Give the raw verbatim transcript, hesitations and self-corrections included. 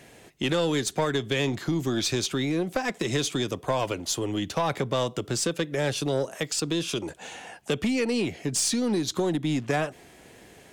You know, it's part of Vancouver's history, in fact, the history of the province, when we talk about the Pacific National Exhibition. The P N E, it soon is going to be that